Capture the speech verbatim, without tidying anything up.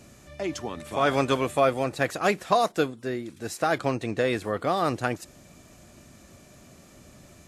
eight one five. five one five five one text. I thought the, the, the stag hunting days were gone, thanks